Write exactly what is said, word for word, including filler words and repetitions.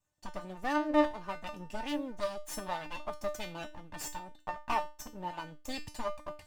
av november och hade en grym dejt som varade åtta timmar och bestod av allt mellan deep talk och